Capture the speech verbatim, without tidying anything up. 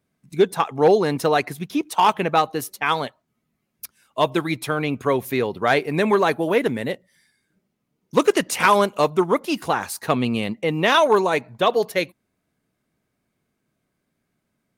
good to- roll into like, because we keep talking about this talent of the returning pro field, right? And then we're like, well, wait a minute. Look at the talent of the rookie class coming in. And now we're like double take.